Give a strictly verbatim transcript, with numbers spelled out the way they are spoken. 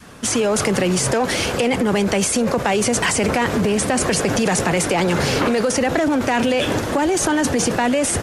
C E Os que entrevistó en noventa y cinco países acerca de estas perspectivas para este año. Y me gustaría preguntarle cuáles son las principales